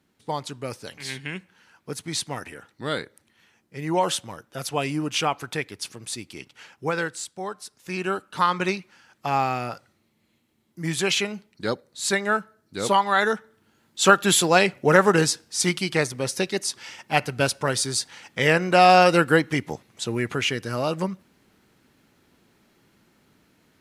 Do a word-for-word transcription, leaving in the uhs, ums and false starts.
sponsor both things. Mm-hmm. Let's be smart here. Right. And you are smart. That's why you would shop for tickets from SeatGeek. Whether it's sports, theater, comedy, uh, musician, yep. singer, yep. songwriter, Cirque du Soleil, whatever it is, SeatGeek has the best tickets at the best prices, and uh, they're great people. So we appreciate the hell out of them.